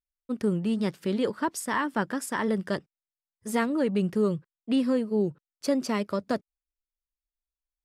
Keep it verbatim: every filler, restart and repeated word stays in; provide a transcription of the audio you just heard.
Ông thường đi nhặt phế liệu khắp xã và các xã lân cận. Dáng người bình thường, đi hơi gù, chân trái có tật.